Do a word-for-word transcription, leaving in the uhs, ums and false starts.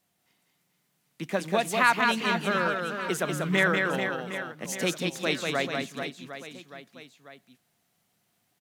Because, because what's, what's happening, happening in her, her is a, is a miracle, miracle that's taking place right before.